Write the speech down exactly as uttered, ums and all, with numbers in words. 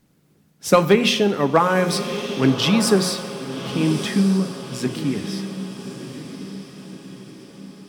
Salvation arrives when Jesus came to Zacchaeus.